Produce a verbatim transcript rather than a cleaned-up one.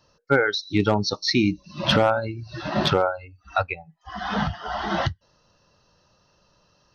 First, you don't succeed. Try, try again.